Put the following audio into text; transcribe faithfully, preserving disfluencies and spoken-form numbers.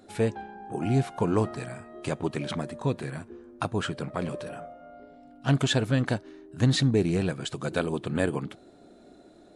φε πολύ ευκολότερα και αποτελεσματικότερα από όσο ήταν παλιότερα. Αν και ο Σερβένκα δεν συμπεριέλαβε στον κατάλογο των έργων του